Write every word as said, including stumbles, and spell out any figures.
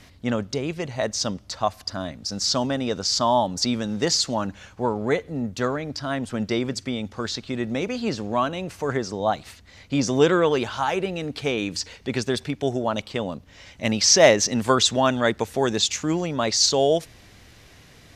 You know, David had some tough times, and so many of the Psalms, even this one, were written during times when David's being persecuted. Maybe he's running for his life. He's literally hiding in caves because there's people who want to kill him. And he says in verse one right before this, "Truly my soul